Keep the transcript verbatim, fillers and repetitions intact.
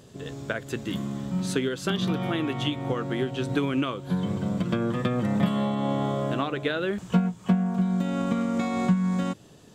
back to D. So you're essentially playing the G chord, but you're just doing notes. And all together,